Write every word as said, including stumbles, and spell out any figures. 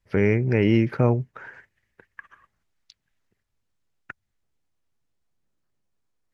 với nghề y không?